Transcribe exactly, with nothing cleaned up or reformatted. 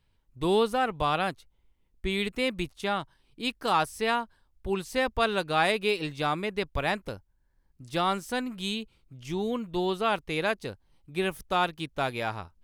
दो ज्हार बारां च, पीड़तें बिच्चा इक आसेआ पुलसै पर लगाए गे इल्जामें दे परैंत्त, जानसन गी जून दो ज्हार तेरां च गिरफ्तार कीता गेआ हा।